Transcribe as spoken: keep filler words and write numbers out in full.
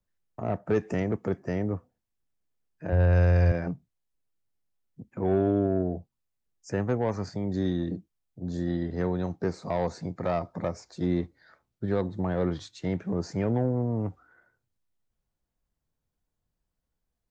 Ah, pretendo, pretendo. É, eu sempre gosto assim de, de reunir um pessoal assim para para assistir os jogos maiores de Champions assim. Eu não